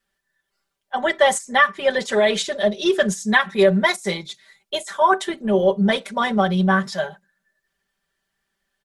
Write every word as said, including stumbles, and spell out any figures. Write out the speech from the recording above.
And with their snappy alliteration and even snappier message, it's hard to ignore Make My Money Matter.